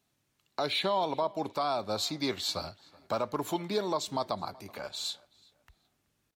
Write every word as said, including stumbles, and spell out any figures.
Això el va portar a decidir-se per aprofundir en les matemàtiques.